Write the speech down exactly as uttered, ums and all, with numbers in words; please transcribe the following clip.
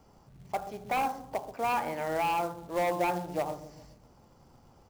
Fajitas, Dhokla and Rogan Josh.